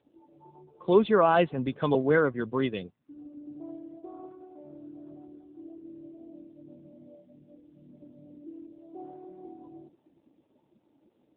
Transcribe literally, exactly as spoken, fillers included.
Close your eyes and become aware of your breathing.